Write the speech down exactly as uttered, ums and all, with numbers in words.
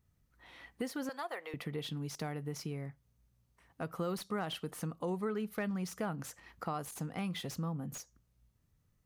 This was another new tradition we started this year. A close brush with some overly friendly skunks caused some anxious moments.